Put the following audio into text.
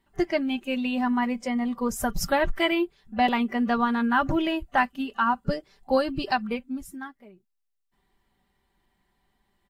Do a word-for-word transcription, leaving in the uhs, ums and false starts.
करने के लिए हमारे चैनल को सब्सक्राइब करें, बेल आइकन दबाना ना भूलें ताकि आप कोई भी अपडेट मिस ना करें।